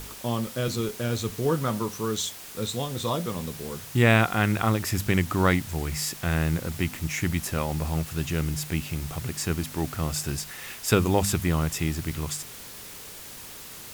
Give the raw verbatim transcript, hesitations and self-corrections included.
on as a as a board member for as as long as I've been on the board. Yeah, and Alex has been a great voice and a big contributor on behalf of the German-speaking public service broadcasters. So the loss of the I R T is a big loss